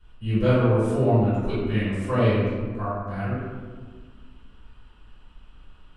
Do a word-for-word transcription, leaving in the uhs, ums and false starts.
You better reform and quit being afraid, Parker mattered.